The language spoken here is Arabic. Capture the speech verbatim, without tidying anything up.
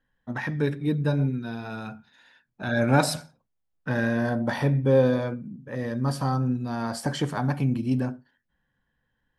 بحب جدا آه، آه، الرسم. آه، بحب آه، آه، مثلا استكشف اماكن جديده.